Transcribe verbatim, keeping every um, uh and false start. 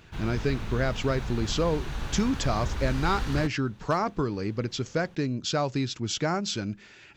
and I think perhaps rightfully so, too tough and not measured properly, but it's affecting southeast Wisconsin.